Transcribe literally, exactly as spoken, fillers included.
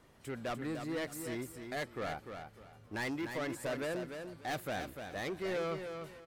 to W G X C Accra ninety point seven F M. Thank you.